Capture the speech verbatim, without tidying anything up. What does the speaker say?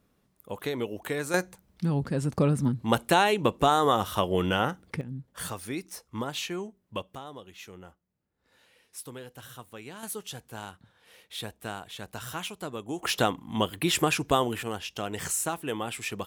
אוקיי, מרוכזת? מרוכזת כל הזמן. מתי בפעם האחרונה כן. חווית משהו בפעם הראשונה? זאת אומרת, החוויה הזאת שאתה, שאתה, שאתה חש אותה בגוף, שאתה מרגיש משהו פעם ראשונה, שאתה נחשף למשהו שבח...